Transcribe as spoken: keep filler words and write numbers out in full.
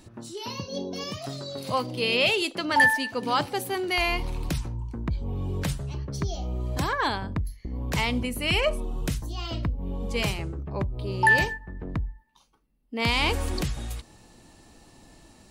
Okay, ये तो मनस्वी को बहुत पसंद है। हाँ, and this is jam. Okay, next.